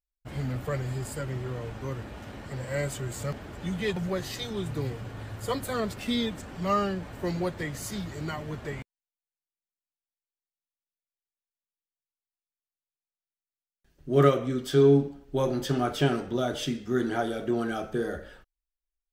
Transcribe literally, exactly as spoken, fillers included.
him in front of his seven-year-old daughter? And the answer is simple. You get what she was doing. Sometimes kids learn from what they see and not what they What up, YouTube? Welcome to my channel, Black Sheep Gritting. How y'all doing out there?